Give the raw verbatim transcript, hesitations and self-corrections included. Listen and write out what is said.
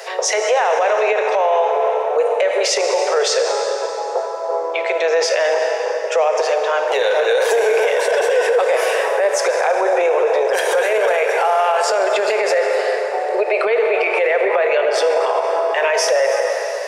said, yeah, why don't we get a call with every single person? You can do this and draw at the same time? Yeah, yeah. You can. Okay, that's good. I wouldn't be able to do that. But anyway, uh, so Joe Taker said, it would be great if we could get everybody on a Zoom call. And I said,